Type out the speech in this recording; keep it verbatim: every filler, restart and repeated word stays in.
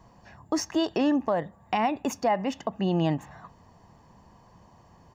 उसके इल्म पर एंड इस्टेब्लिश्ड ओपिनियंस